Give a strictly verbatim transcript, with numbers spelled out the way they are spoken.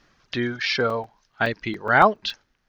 do show I P route.